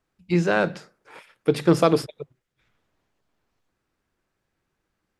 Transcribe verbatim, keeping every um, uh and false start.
Exato. Para descansar o cérebro.